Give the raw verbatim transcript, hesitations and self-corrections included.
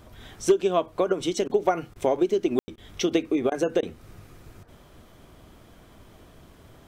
Dự kỳ họp có đồng chí Trần Quốc Văn, Phó Bí thư Tỉnh ủy, Chủ tịch Ủy ban nhân dân tỉnh.